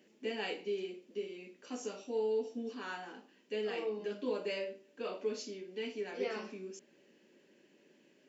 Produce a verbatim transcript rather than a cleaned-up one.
then like they they cause a whole hoo-ha lah then like oh. the two of them go approach him then he like very yeah. confused